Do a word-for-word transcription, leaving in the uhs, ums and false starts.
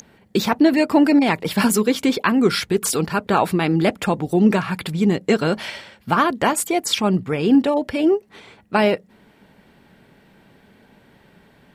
Ich habe eine Wirkung gemerkt. Ich war so richtig angespitzt und habe da auf meinem Laptop rumgehackt wie eine Irre. War das jetzt schon Brain Doping? Weil